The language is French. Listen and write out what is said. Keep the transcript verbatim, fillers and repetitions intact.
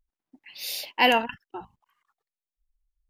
Alors,